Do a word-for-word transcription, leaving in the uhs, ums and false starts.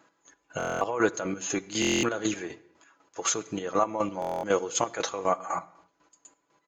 La parole est à Monsieur Guillaume Larrivé, pour soutenir l'amendement numéro cent quatre-vingt-un.